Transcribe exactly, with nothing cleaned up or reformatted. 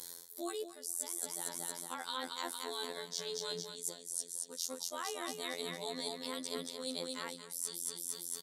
forty percent of them are on F one or J one visas, which require their enrollment and employment at U C.